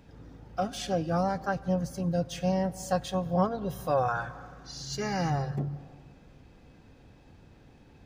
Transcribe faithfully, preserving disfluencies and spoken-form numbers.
Oh, shit, y'all act like you never seen no transsexual woman before. Shit.